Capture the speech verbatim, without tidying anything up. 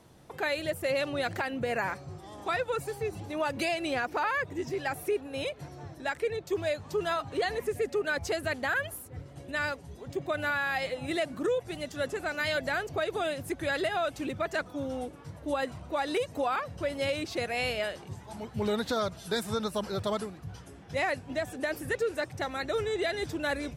Kwa ile sehemu ya Canberra. Kwa hivyo sisi ni wageni hapa jiji la Sydney, lakini tume, tuna, yani sisi tunacheza dance na tuko na ile group yenye tunacheza nayo dance. Kwa hivyo siku ya leo tulipata ku, kualikwa kwenye hii sherehe. Mlionyesha dance zetu za tamaduni? Yeah, dance zetu za kitamaduni, yani tuna